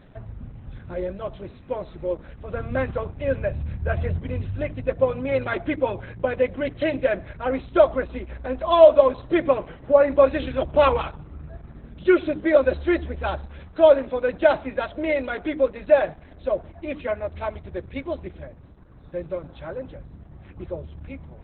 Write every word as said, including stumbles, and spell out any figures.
I am not responsible for the mental illness that has been inflicted upon me and my people by the Greek kingdom, aristocracy, and all those people who are in positions of power. You should be on the streets with us, calling for the justice that me and my people deserve. So, if you are not coming to the people's defense, then don't challenge us, because people